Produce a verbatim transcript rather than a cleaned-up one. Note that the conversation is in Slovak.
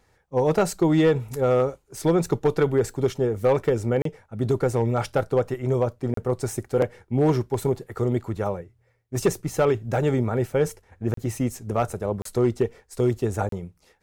Otázkou je, Slovensko potrebuje skutočne veľké zmeny, aby dokázalo naštartovať tie inovatívne procesy, ktoré môžu posunúť ekonomiku ďalej. Vy ste spísali daňový manifest dvetisícdvadsať, alebo stojíte, stojíte za ním.